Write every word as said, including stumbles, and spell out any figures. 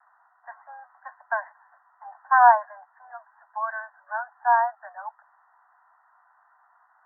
The seeds disperse and thrive in fields to borders, roadsides, and open